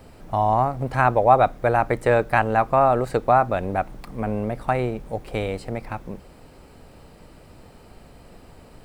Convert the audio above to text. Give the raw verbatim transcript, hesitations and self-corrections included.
อ๋อคุณทาบอกว่าแบบเวลาไปเจอกันแล้วก็รู้สึกว่าเหมือนแบบมันไม่ค่อยโอเคใช่ไหมครับ